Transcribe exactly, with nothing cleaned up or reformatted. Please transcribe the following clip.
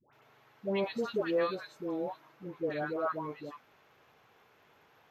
Con estos videos estuvo integrando la comisión.